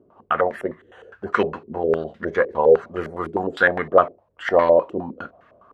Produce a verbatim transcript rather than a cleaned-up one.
I don't think the club will reject all. We've, we've done the same with Bradshaw,